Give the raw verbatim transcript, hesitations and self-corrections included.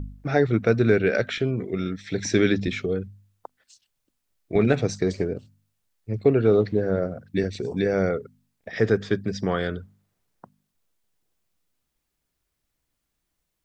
أهم حاجة في البادل الرياكشن والفلكسبيليتي شوية، والنفس كده كده. يعني كل الرياضات ليها ليها ليها حتت فتنس معينة.